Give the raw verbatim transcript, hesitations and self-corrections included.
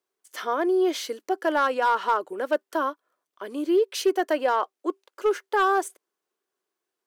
स्थानीयशिल्पकलायाः गुणवत्ता अनिरीक्षिततया उत्कृष्टा अस्ति।